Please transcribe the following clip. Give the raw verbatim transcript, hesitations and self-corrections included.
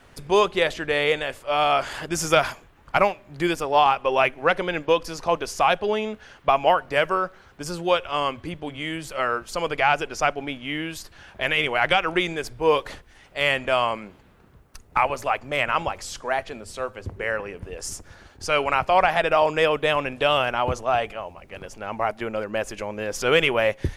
It's a book yesterday, and if, uh, this is a, I don't do this a lot, but like recommended books. This is called Discipling by Mark Dever. This is what um, people use, or some of the guys that disciple me used. And anyway, I got to reading this book, and um, I was like, man, I'm like scratching the surface barely of this. So when I thought I had it all nailed down and done, I was like, oh my goodness, now I'm about to do another message on this. So anyway,